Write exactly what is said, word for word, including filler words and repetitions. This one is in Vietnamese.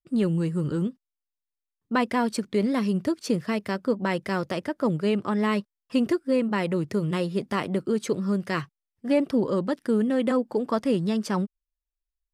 nhiều người hưởng ứng. Bài cào trực tuyến là hình thức triển khai cá cược bài cào tại các cổng game online. Hình thức game bài đổi thưởng này hiện tại được ưa chuộng hơn cả. Game thủ ở bất cứ nơi đâu cũng có thể nhanh chóng